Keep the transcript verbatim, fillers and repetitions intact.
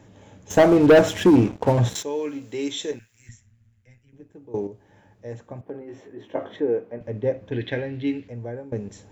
Some industry consolidation is inevitable as companies restructure and adapt to the challenging environments.